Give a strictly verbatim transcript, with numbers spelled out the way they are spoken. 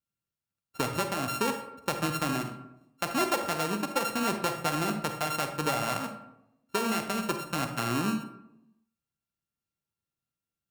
Si aprieta en shift, se funciona. Technique est réalisée pour que le questionnement se fasse à coup d'erreur. Quel matin peux-tu t'en prendre?